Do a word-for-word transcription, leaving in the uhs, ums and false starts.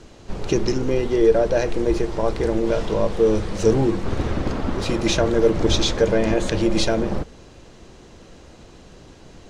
के दिल में ये इरादा है कि मैं इसे पा के रहूँगा, तो आप ज़रूर उसी दिशा में अगर कोशिश कर रहे हैं, सही दिशा में,